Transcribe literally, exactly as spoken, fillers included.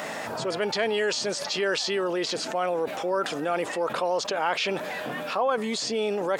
So it's been ten years since the T R C released its final report with ninety-four calls to action. How have you seen rec